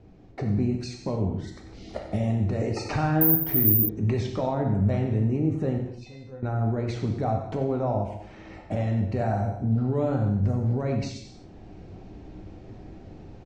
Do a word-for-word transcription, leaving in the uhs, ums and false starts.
can be exposed. And uh, it's time to discard and abandon anything that's hindering our race with God. Throw it off and uh, run the race